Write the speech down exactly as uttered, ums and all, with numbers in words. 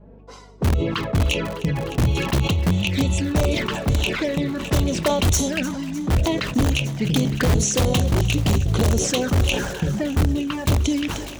It's late, everything is about time. I need to get closer, get closer. And we have a date.